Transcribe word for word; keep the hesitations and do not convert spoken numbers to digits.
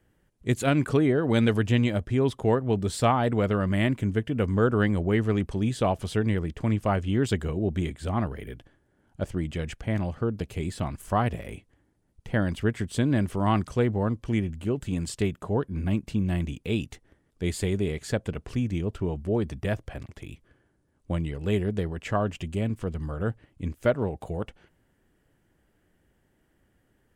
It's unclear when the Virginia Appeals Court will decide whether a man convicted of murdering a Waverly police officer nearly twenty-five years ago will be exonerated. A three-judge panel heard the case on Friday. Terrence Richardson and Ferron Claiborne pleaded guilty in state court in nineteen ninety-eight. They say they accepted a plea deal to avoid the death penalty. One year later, they were charged again for the murder in federal court.